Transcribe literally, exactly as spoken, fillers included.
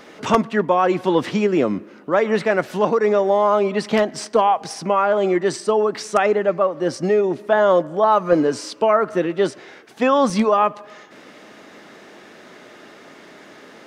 pumped your body full of helium, right? You're just kind of floating along. You just can't stop smiling. You're just so excited about this newfound love and this spark that it just fills you up.